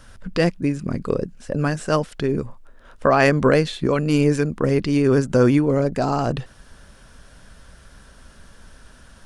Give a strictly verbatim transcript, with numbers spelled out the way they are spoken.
Protect these, my goods, and myself too, for I embrace your knees and pray to you as though you were a god.